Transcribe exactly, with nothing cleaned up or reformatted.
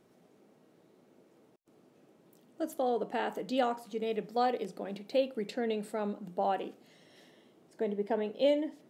Let's follow the path that deoxygenated blood is going to take, returning from the body. It's going to be coming in